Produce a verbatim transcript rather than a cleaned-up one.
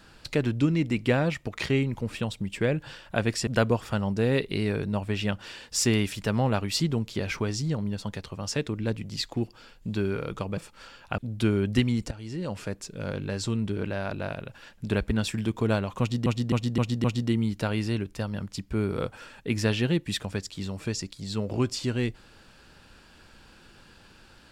cas de donner des gages pour créer une confiance mutuelle avec ces d'abord finlandais et euh, norvégiens. C'est évidemment la Russie donc, qui a choisi en dix-neuf cent quatre-vingt-sept, au-delà du discours de euh, Gorbatchev, de démilitariser en fait euh, la zone de la, la, de la péninsule de Kola. Alors quand je dis, quand je dis, quand je dis, quand je dis, quand je dis démilitariser, le terme est un petit peu euh, exagéré, puisqu'en fait ce qu'ils ont fait, c'est qu'ils ont retiré